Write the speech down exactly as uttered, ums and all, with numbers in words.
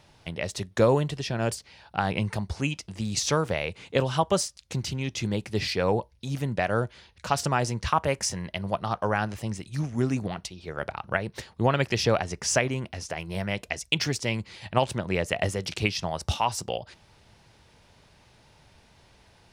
As to go into the show notes uh, and complete the survey. It'll help us continue to make the show even better, customizing topics and, and whatnot around the things that you really want to hear about, right? We want to make the show as exciting, as dynamic, as interesting, and ultimately as, as educational as possible.